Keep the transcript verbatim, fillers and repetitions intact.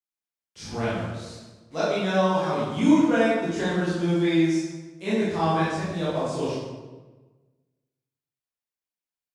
Tremors. Let me know how you would rank the Tremors movies in the comments. Hit me up on social